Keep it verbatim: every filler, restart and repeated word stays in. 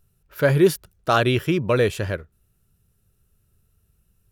فہرست تاریخی بڑے شہر